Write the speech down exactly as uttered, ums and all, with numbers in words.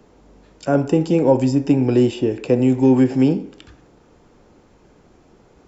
I'm thinking of visiting Malaysia Can YOU Go with Me